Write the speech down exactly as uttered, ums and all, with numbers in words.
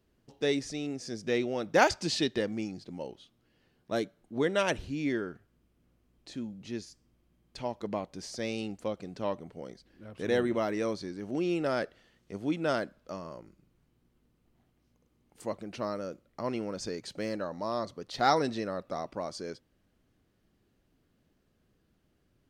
they seen since day one. That's the shit that means the most. Like, we're not here to just talk about the same fucking talking points Absolutely. that everybody else is. If we not, if we not, um, fucking trying to, I don't even want to say expand our minds, but challenging our thought process.